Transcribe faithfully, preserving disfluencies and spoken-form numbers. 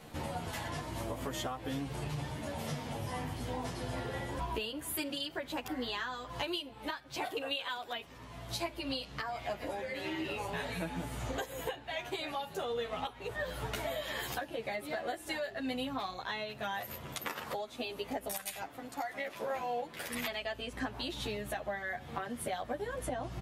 Go for shopping. Thanks, Cindy, for checking me out. I mean, not checking me out, like checking me out of Old Navy. That came off totally wrong. Okay, guys, but let's do a mini haul. I got gold chain because the one I got from Target broke, and I got these comfy shoes that were on sale. Were they on sale?